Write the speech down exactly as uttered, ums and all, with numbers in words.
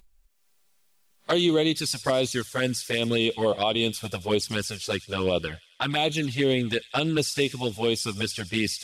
Are you ready to surprise your friends, family, or audience with a voice message like no other? Imagine hearing the unmistakable voice of Mister Beast